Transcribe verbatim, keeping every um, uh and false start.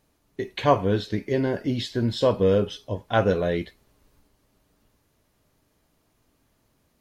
It covers the inner eastern suburbs of Adelaide.